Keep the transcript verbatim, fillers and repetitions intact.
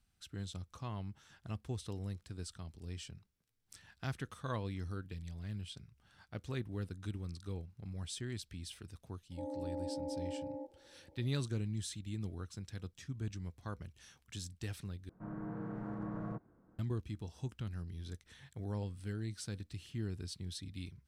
experience dot com, and I'll post a link to this compilation. After Carl, you heard Danielle Anderson. I played Where the Good Ones Go, a more serious piece for the quirky ukulele sensation. Danielle's got a new C D in the works entitled Two Bedroom Apartment, which is definitely good. A number of people hooked on her music, and we're all very excited to hear this new C D.